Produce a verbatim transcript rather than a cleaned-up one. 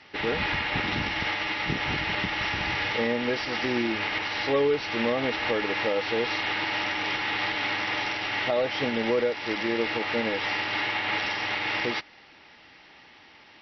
And this is the slowest and longest part of the process, polishing the wood up to a beautiful finish.